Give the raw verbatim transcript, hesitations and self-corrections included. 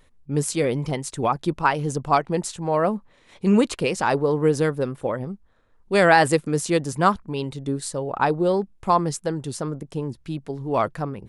Monsieur intends to occupy his apartments tomorrow, in which case I will reserve them for him. Whereas if Monsieur does not mean to do so, I will promise them to some of the king's people who are coming.